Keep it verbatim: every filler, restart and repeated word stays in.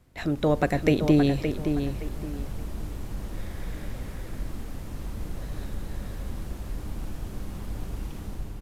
ทำตัวปกติดี